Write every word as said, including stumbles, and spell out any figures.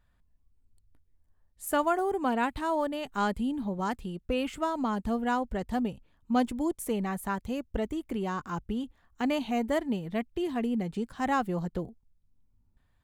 સવણુર મરાઠાઓને આધીન હોવાથી પેશવા માધવરાવ પ્રથમે મજબૂત સેના સાથે પ્રતિક્રિયા આપી અને હૈદરને રટ્ટીહળિ નજીક હરાવ્યો હતો.